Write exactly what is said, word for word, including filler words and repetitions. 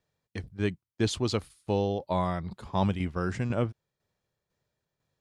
if the this was a full-on comedy version of